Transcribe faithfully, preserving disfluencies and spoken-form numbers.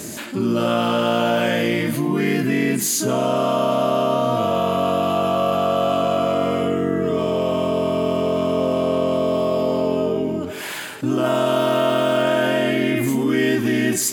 life with its sorrow, life with its